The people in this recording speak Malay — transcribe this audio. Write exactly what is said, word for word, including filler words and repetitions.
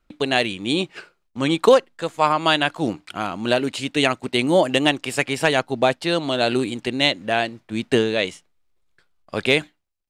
penari ni mengikut kefahaman aku, ha, melalui cerita yang aku tengok dengan kisah-kisah yang aku baca melalui internet dan Twitter, guys. Okay,